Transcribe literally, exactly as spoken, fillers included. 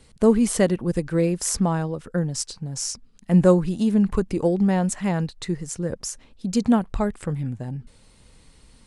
though he said it with a grave smile of earnestness, and though he even put the old man's hand to his lips, he did not part from him then.